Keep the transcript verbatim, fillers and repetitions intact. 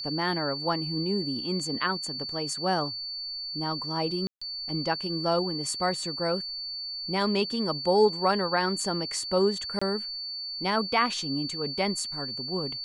the manner of one who knew the ins and outs of the place well, now gliding and ducking low in the sparser growth, now making a bold run around some exposed curve, now dashing into a dense part of the wood.